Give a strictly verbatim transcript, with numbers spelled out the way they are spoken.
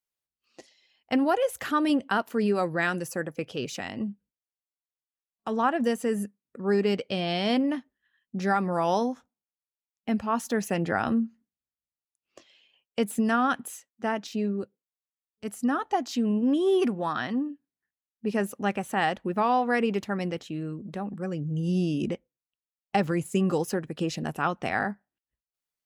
And what is coming up for you around the certification? A lot of this is rooted in, drumroll, imposter syndrome. It's not that you, it's not that you need one, because like I said, we've already determined that you don't really need every single certification that's out there.